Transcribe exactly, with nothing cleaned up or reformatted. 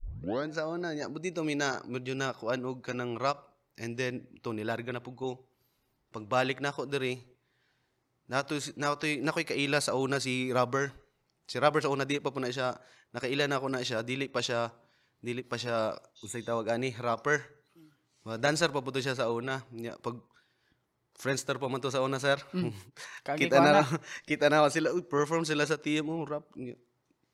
One sa una niya, buti to mina medyo na kuan og kanang rock and then to nilarga na pug ko. Pagbalik na ako diri, nato nato nakoy kaila sa una si Rubber. Si Rubber sa una di pa po na siya, nakaila na ako na siya, dili pa siya dili pa siya usay tawag ani rapper. Uh, dancer pa po to siya sa una. Nya pag Friendster pa man to sa una, sir. Mm. kita na, na kita na sila, perform sila sa T M O rap.